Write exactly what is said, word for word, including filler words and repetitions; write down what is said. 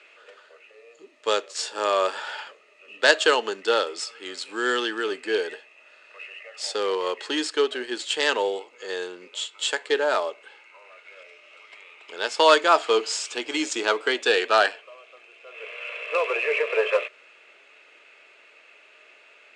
But uh, that gentleman does. He's really, really good. So uh, please go to his channel and ch check it out. And that's all I got, folks. Take it easy. Have a great day. Bye.